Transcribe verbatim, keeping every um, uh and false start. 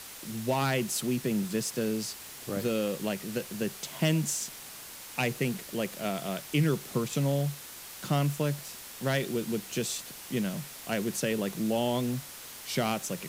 wide sweeping vistas, right. the like the the tense, I think like uh, uh, interpersonal conflict, right? With with just you know, I would say like long shots, like